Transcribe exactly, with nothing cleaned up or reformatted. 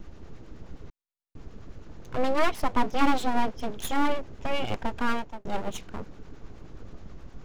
У меня все поддерживает Джой, ты какая-то девочка.